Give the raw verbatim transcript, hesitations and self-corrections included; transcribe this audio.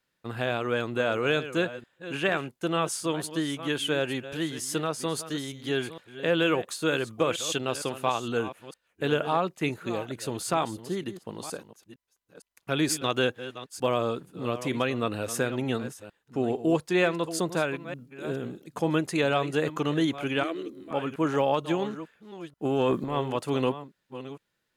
En här och en där. Och är det inte räntorna som stiger så är det ju priserna som stiger. Eller också är det börserna som faller. Eller allting sker liksom samtidigt på något sätt. Jag lyssnade bara några timmar innan den här sändningen på återigen något sånt här eh, kommenterande ekonomiprogram. Var väl på radion och man var tvungen att